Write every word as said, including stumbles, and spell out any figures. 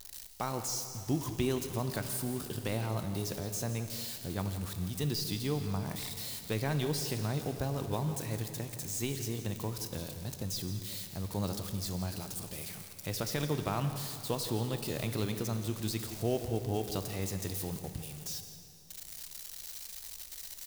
bepaald boegbeeld van Carrefour erbij halen in deze uitzending. Uh, jammer genoeg niet in de studio, maar wij gaan Joost Gernaai opbellen, want hij vertrekt zeer, zeer binnenkort uh, met pensioen. En we konden dat toch niet zomaar laten voorbij gaan. Hij is waarschijnlijk op de baan, zoals gewoonlijk, uh, enkele winkels aan het bezoeken, dus ik hoop, hoop, hoop dat hij zijn telefoon opneemt.